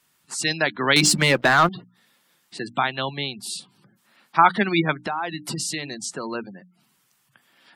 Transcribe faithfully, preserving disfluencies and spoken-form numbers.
sin that grace may abound? He says, by no means. How can we have died to sin and still live in it?